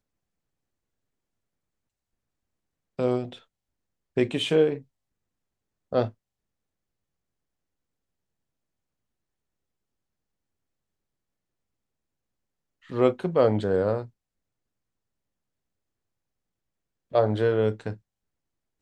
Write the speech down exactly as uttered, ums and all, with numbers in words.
Evet. Peki şey, heh, rakı bence ya. Bence rakı.